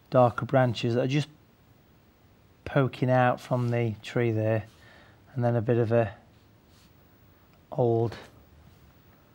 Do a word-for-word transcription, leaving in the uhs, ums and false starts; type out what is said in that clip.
darker branches that are just poking out from the tree there, and then a bit of a old